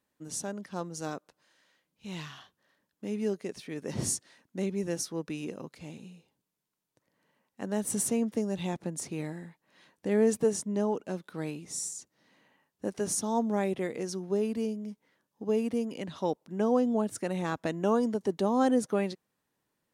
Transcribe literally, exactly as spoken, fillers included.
When the sun comes up, yeah, maybe you'll get through this. Maybe this will be okay. And that's the same thing that happens here. There is this note of grace that the psalm writer is waiting, waiting in hope, knowing what's going to happen, knowing that the dawn is going to